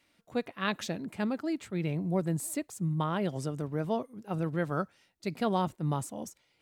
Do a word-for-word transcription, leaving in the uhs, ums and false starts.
Quick action, chemically treating more than six miles of the river, of the river to kill off the mussels.